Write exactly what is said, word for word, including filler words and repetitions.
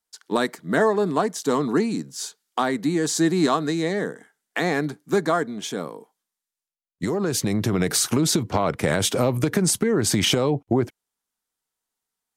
like Marilyn Lightstone Reads, Idea City on the Air, and The Garden Show. You're listening to an exclusive podcast of The Conspiracy Show with